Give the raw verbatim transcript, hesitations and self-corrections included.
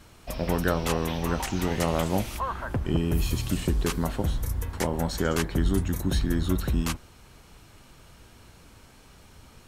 On regarde, on regarde toujours vers l'avant et c'est ce qui fait peut-être ma force. Il faut avancer avec les autres, du coup si les autres ils...